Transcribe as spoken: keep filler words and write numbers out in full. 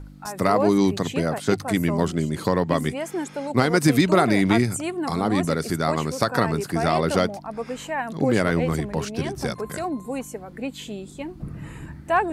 stravujú, trpia všetkými možnými chorobami. No aj medzi vybranými, a na výbere si dávame sakramentsky záležať, umierajú mnohí po štyridsiatke.